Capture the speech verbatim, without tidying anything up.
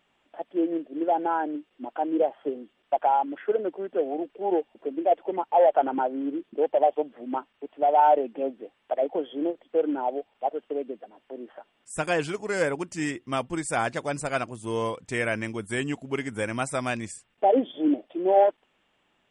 pati yenyu ndini vanani makamira sei. Saka mushure mekuita hurukuro kwendingati kwemaawa kana maviri ndo pavazobvuma kuti vavaregedze. Saka iko zvino titori navo vatotiregedza mapurisa. Saka zviri kureva here kuti mapurisa haachakwanisa kana kuzoteera nhengo dzenyu kuburikidza nemasamanisi? Pari zvino tino